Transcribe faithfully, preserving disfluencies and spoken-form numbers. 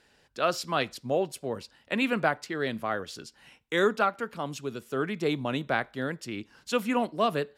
dust mites, mold spores, and even bacteria and viruses. Air Doctor comes with a thirty-day money-back guarantee, so if you don't love it,